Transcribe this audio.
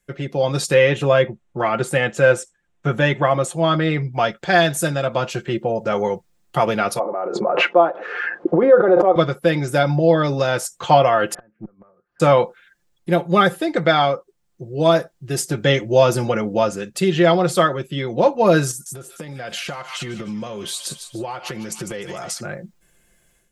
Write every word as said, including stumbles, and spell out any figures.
the people on the stage like Ron DeSantis, Vivek Ramaswamy, Mike Pence, and then a bunch of people that we'll probably not talk about as much. But we are going to talk about the things that more or less caught our attention the most. So, you know, when I think about what this debate was and what it wasn't, T J, I want to start with you. What was the thing that shocked you the most watching this debate last night?